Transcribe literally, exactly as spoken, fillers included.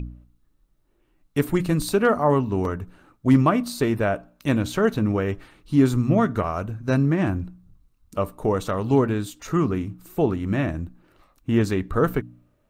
If we consider our Lord, we might say that, in a certain way, he is more God than man. Of course, our Lord is truly, fully man. He is a perfect